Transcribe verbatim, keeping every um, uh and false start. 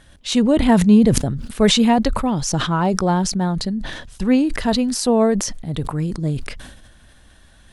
She would have need of them, for she had to cross a high glass mountain, three cutting swords, and a great lake.